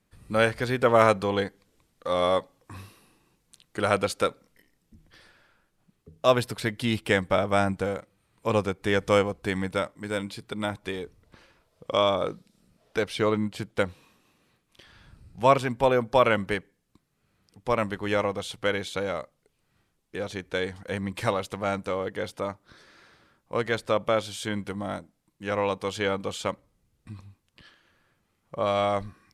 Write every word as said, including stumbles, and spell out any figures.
No ehkä siitä vähän tuli, uh, kyllähän tästä aavistuksen kiihkeämpää vääntöä odotettiin ja toivottiin, mitä, mitä nyt sitten nähtiin. Uh, Tepsi oli nyt sitten varsin paljon parempi, parempi kuin Jaro tässä pelissä ja, ja sitten ei, ei minkäänlaista vääntöä oikeastaan, oikeastaan päässyt syntymään. Jarolla tosiaan tuossa uh,